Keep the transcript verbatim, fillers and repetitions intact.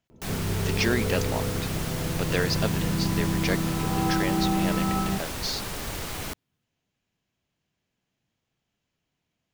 The jury deadlocked, but there is evidence they rejected the transpanic defense.